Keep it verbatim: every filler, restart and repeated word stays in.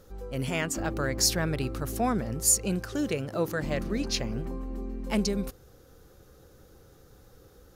enhance upper extremity performance, including overhead reaching, and improve